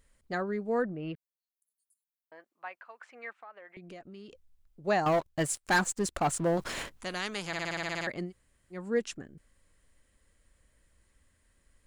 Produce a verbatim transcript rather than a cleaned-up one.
Now reward me by coaxing your father to get me well as fast as possible, that I may have in of Richmond.